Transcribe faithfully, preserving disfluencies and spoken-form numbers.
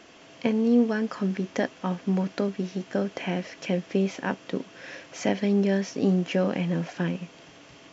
anyone convicted of motor vehicle theft can face up to seven years in jail and a fine